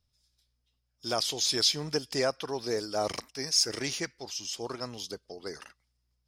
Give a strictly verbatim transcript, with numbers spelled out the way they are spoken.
La Asociación del Teatro del Arte se rige por sus órganos de poder.